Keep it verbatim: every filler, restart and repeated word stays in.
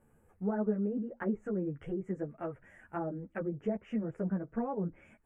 while there may be isolated cases of, of um, a rejection or some kind of problem,